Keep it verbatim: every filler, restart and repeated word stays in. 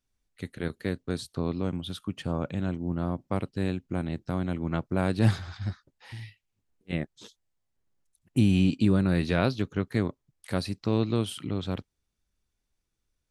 que creo que pues todos lo hemos escuchado en alguna parte del planeta o en alguna playa. Eh, y, y bueno, de jazz, yo creo que casi todos los, los